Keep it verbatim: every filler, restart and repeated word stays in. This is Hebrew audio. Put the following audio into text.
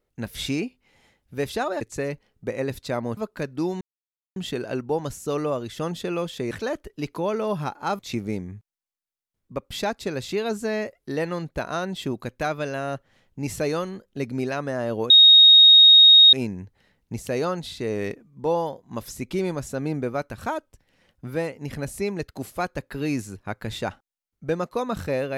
נפשי, ואפשר לצא ב-אלף תשע מאות הקדום של אלבום הסולו הראשון שלו, שהחלט לקרוא לו האב שבעים. בפשט של השיר הזה, לנון טען שהוא כתב על הניסיון לגמילה מההרואין. ניסיון שבו מפסיקים עם הסמים בבת אחת, ונכנסים לתקופת הקריז הקשה. במקום אחר,